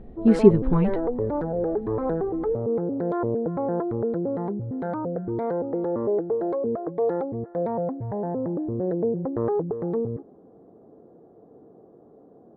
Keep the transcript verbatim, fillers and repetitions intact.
You see the point?